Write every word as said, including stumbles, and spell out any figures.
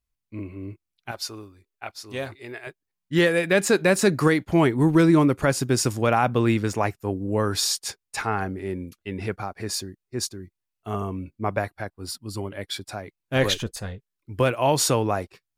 Mm-hmm. Absolutely. Absolutely. Yeah. And I, yeah, that's a, that's a great point. We're really on the precipice of what I believe is like the worst time in, in hip hop history, history. Um, my backpack was, was on extra tight, extra but, tight, but also like